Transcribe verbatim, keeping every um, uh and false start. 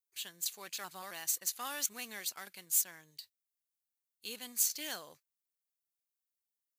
options for JavaOS as far as wingers are concerned. Even still,